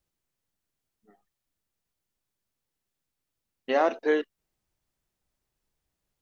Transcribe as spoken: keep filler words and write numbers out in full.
यार फिर